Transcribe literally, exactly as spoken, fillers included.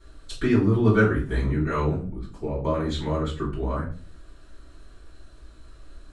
Be a little of everything, you know, with Clawbonny's modest reply.